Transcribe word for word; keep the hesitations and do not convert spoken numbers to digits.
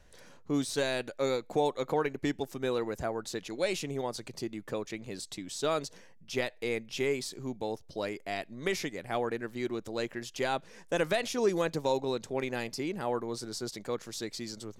who said, uh, quote, according to people familiar with Howard's situation, he wants to continue coaching his two sons, Jet and Jace, who both play at Michigan. Howard interviewed with the Lakers job that eventually went to Vogel in twenty nineteen. Howard was an assistant coach for six seasons with